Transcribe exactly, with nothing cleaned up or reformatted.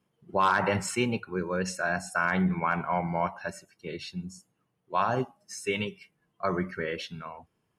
Wide and scenic rivers are assigned one or more classifications: wild, scenic, or recreational.